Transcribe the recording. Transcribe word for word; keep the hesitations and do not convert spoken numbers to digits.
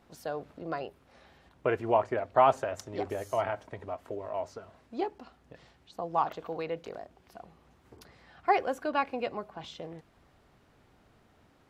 So you might. But if you walk through that process, then you'd yes. be like, oh, I have to think about four also. Yep. Yeah. There's a logical way to do it. So, all right, let's go back and get more questions.